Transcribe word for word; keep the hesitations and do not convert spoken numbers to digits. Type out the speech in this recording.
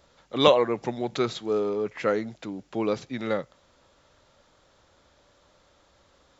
a lot of the promoters were trying to pull us in lah.